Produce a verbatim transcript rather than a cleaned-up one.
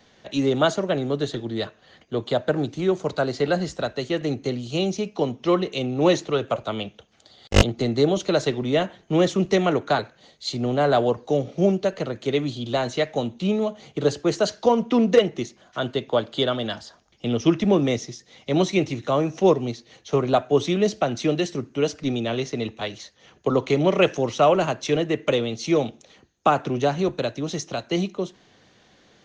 y demás organismos de seguridad, lo que ha permitido fortalecer las estrategias de inteligencia y control en nuestro departamento. Entendemos que la seguridad no es un tema local, sino una labor conjunta que requiere vigilancia continua y respuestas contundentes ante cualquier amenaza. En los últimos meses hemos identificado informes sobre la posible expansión de estructuras criminales en el país, por lo que hemos reforzado las acciones de prevención, patrullaje y operativos estratégicos